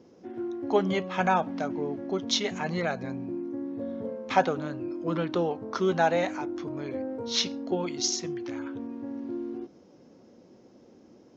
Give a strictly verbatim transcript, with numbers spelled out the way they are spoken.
꽃잎 하나 없다고 꽃이 아니라는 파도는 오늘도 그날의 아픔을 싣고 있습니다.